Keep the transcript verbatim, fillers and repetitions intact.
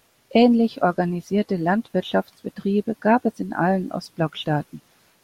Ähnlich organisierte Landwirtschaftsbetriebe gab es in allen Ostblock-Staaten.